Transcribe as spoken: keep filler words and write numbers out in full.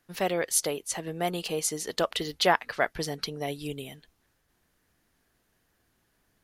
Confederate states have in many cases adopted a jack representing their Union.